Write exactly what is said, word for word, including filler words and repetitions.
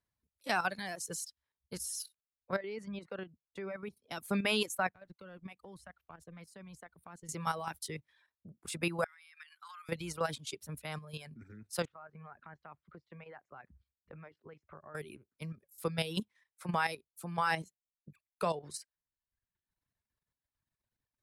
Yeah, I don't know, it's just it's what it is, and you just gotta do everything. Uh, for me, it's like I just gotta make all sacrifices. I made so many sacrifices in my life to to be where I am, and a lot of it is relationships and family and Mhm. socializing and all that kind of stuff. Because to me, that's like the most least priority in for me for my for my goals.